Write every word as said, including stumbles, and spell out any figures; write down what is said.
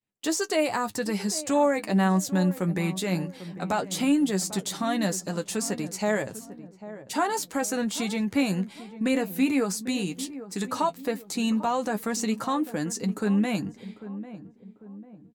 Just a day after the historic announcement from Beijing about changes to China's electricity tariff, China's President Xi Jinping made a video speech to the COP fifteen Biodiversity Conference in Kunming.